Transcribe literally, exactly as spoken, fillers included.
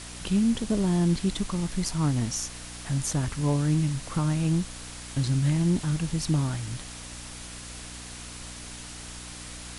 came to the land, he took off his harness, and sat roaring and crying as a man out of his mind.